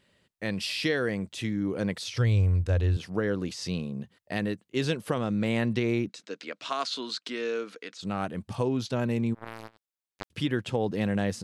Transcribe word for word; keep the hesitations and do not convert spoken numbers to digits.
and sharing to an extreme that is rarely seen. And it isn't from a mandate that the apostles give. It's not imposed on anyone. Peter told Ananias